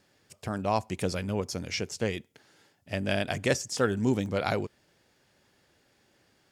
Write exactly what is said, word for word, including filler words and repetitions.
turned off because I know it's in a shit state. And then I guess it started moving, but I was